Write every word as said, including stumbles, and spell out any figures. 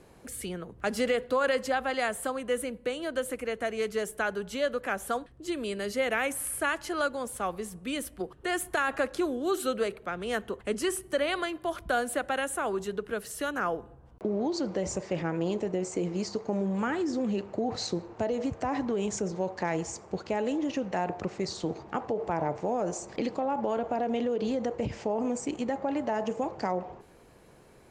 ensino. A diretora de Avaliação e Desempenho da Secretaria de Estado de Educação de Minas Gerais, Sátila Gonçalves Bispo, destaca que o uso do equipamento é de extrema importância para a saúde do profissional. O uso dessa ferramenta deve ser visto como mais um recurso para evitar doenças vocais, porque além de ajudar o professor a poupar a voz, ele colabora para a melhoria da performance e da qualidade vocal.